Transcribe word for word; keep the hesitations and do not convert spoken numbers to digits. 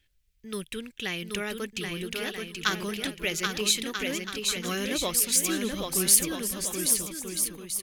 নতুন ক্লায়েণ্টৰ আগত দিবলগীয়া আগন্তুক প্ৰেজেণ্টেশ্যনৰ প্ৰেজেণ্টেশ্যন মই অলপ অস্বস্তি অনুভৱ কৰিছোঁ।